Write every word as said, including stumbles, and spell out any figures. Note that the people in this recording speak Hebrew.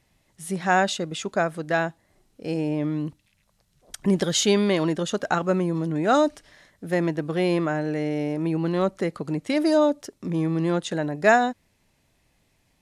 זיהה שבשוק העבודה נדרשים או נדרשות ארבע מיומנויות, ומדברים על מיומנויות קוגניטיביות, מיומנויות של הנהגה,